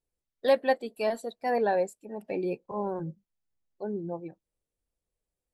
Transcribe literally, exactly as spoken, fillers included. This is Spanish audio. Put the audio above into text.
Le platiqué acerca de la vez que me peleé con, con mi novio.